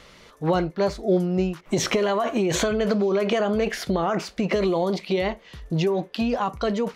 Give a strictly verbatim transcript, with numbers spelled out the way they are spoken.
One plus omni. इसके अलावा Acer ने तो बोला कि यार हमने एक स्मार्ट स्पीकर लॉन्च किया है जो कि आपका जो